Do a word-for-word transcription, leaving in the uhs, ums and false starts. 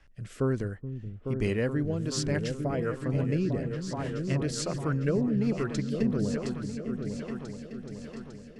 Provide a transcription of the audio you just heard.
And further, he bade everyone to snatch fire from the maiden, and to suffer no neighbor to kindle it.